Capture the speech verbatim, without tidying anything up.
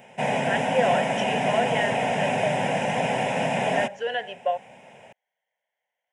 Anche oggi Orient nella zona di Bo